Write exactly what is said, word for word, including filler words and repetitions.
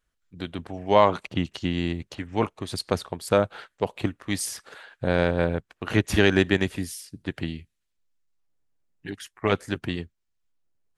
de, de pouvoir qui, qui, qui veulent que ça se passe comme ça pour qu'ils puissent euh, retirer les bénéfices des pays, ils exploitent le pays.